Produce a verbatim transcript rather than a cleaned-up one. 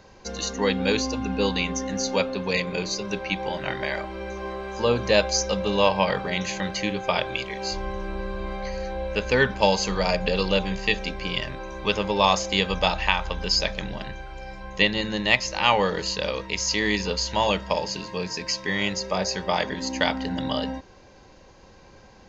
destroyed most of the buildings and swept away most of the people in Armero. Flow depths of the Lahar ranged from two to five meters. The third pulse arrived at eleven fifty p m with a velocity of about half of the second one. Then in the next hour or so, a series of smaller pulses was experienced by survivors trapped in the mud.